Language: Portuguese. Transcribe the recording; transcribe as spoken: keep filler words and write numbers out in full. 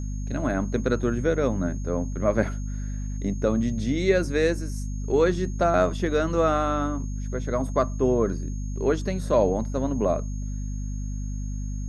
que não é uma temperatura de verão, né? Então, primavera. Então, de dia, às vezes, hoje tá chegando a, acho que vai chegar uns quatorze. Hoje tem sol, ontem tava nublado.